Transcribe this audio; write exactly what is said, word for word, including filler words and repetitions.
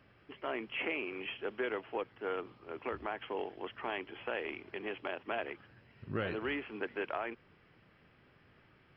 Einstein changed a bit of what uh, Clerk Maxwell was trying to say in his mathematics. Right. And the reason that, that Einstein